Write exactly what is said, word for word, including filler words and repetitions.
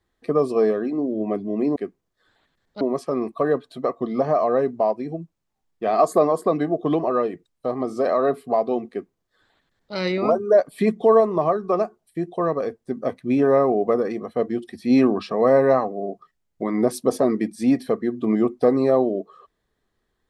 كده صغيرين وملمومين كده. ومثلا القريه بتبقى كلها قرايب بعضيهم، يعني اصلا اصلا بيبقوا كلهم قرايب، فاهمه ازاي؟ قرايب في بعضهم كده. ايوه. ولا في قرى النهارده، لا في قرى بقت تبقى كبيره وبدأ يبقى فيها بيوت كتير وشوارع و... والناس مثلا بتزيد فبيبدوا بيوت تانية،